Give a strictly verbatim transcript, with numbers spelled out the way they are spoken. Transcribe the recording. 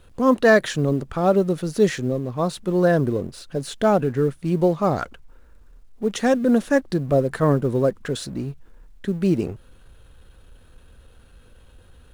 Prompt action on the part of the physician on the hospital ambulance had started her feeble heart, which had been affected by the current of electricity, to beating.